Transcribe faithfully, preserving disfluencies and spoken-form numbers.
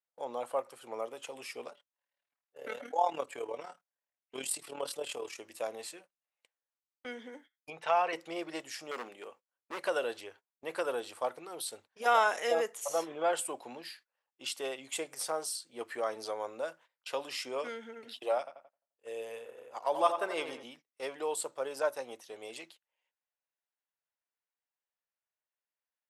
Onlar farklı firmalarda çalışıyorlar. Ee, Hı hı. O anlatıyor bana. Lojistik firmasında çalışıyor bir tanesi. Hı hı. İntihar etmeyi bile düşünüyorum diyor. Ne kadar acı. Ne kadar acı. Farkında mısın? Ya Adam, evet. adam üniversite okumuş. İşte yüksek lisans yapıyor aynı zamanda. Çalışıyor. Hı hı. Kira. Ee, Allah'tan evli değil. Evli olsa parayı zaten getiremeyecek.